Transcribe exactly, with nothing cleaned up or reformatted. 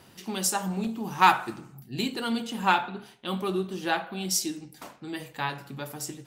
começar muito rápido, literalmente rápido, é um produto já conhecido no mercado que vai facilitar